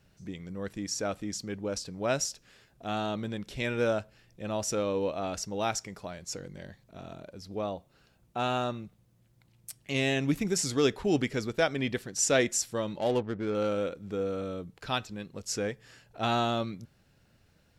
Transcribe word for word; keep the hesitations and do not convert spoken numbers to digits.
being the Northeast, Southeast, Midwest, and West. Um, and then Canada and also uh, some Alaskan clients are in there uh, as well. Um, and we think this is really cool because with that many different sites from all over the the continent, let's say, um,